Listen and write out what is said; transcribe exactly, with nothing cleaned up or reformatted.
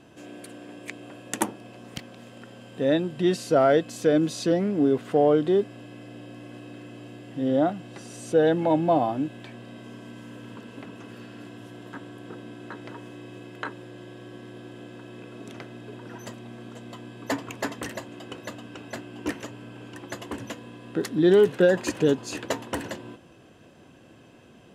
Then this side, same thing, we fold it here, same amount. Little back stitch.